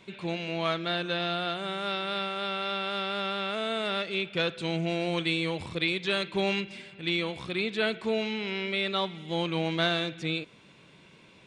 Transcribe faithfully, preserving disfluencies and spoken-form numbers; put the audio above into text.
وملائكته ليخرجكم ليخرجكم من الظلمات